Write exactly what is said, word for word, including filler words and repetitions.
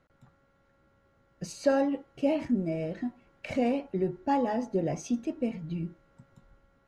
Sol Keerner crée le Palace de la Cité perdue.